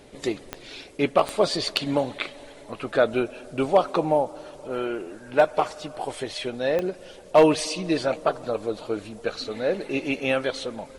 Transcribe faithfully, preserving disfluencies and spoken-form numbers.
Et parfois c'est ce qui manque, en tout cas, de, de voir comment euh, la partie professionnelle a aussi des impacts dans votre vie personnelle et, et, et inversement.